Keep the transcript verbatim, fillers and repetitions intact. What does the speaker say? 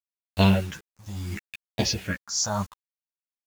and the S F X sound